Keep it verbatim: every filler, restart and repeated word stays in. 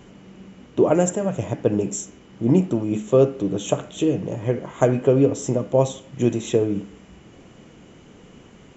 To understand what can happen next, we need to refer to the structure and hierarchy of Singapore's judiciary.